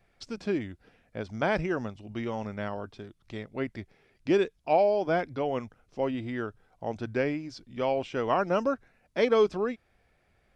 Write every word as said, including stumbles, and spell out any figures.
the two, as Matt Hermans will be on in hour two. Can't wait to get it all that going for you here on today's Y'all Show. Our number, eight oh three